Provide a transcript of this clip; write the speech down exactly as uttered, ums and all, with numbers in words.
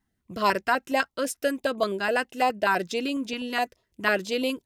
भारतांतल्या अस्तंत बंगालांतल्या दार्जिलिंग जिल्ह्यांत दार्जिलिंग